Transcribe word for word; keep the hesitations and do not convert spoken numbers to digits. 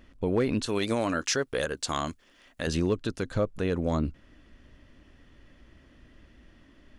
But wait until we go on our trip, added Tom, as he looked at the cup they had won.